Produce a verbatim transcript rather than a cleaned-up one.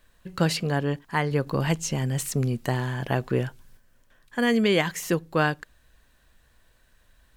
것인가를 알려고 하지 않았습니다. 라고요. 하나님의 약속과